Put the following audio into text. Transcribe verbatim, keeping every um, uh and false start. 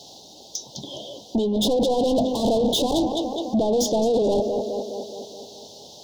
Dinosaurioaren arrautsa babesgabe geratu.